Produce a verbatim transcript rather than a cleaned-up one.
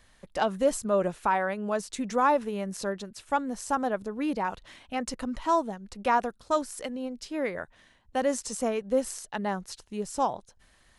of this mode of firing was to drive the insurgents from the summit of the redoubt and to compel them to gather close in the interior. That is to say, this announced the assault.